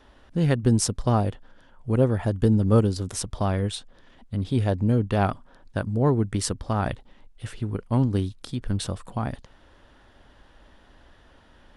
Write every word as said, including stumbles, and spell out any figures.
They had been supplied, whatever had been the motives of the suppliers, and he had no doubt that more would be supplied if he would only keep himself quiet.